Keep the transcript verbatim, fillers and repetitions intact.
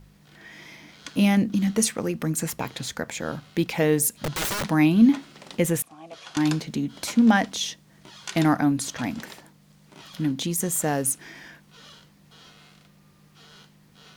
And, you know, this really brings us back to Scripture, because the brain is a sign of trying to do too much in our own strength. You know, Jesus says,